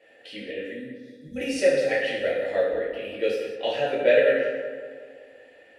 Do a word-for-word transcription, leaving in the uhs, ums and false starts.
cute interview. What he said was actually rather heartbreaking. He goes, I'll have a better